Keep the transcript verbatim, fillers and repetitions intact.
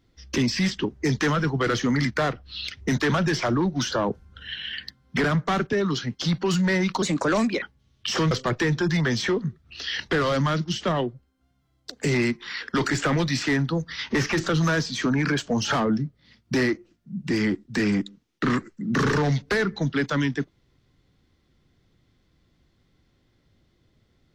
que insisto, en temas de cooperación militar, en temas de salud, Gustavo, gran parte de los equipos médicos en Colombia son las patentes de invención. Pero además, Gustavo, eh, lo que estamos diciendo es que esta es una decisión irresponsable de, de, de romper completamente